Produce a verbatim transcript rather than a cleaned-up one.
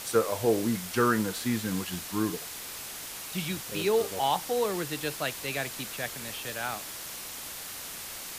a whole week during the season, which is brutal. Did you feel awful, or was it just like they got to keep checking this shit out?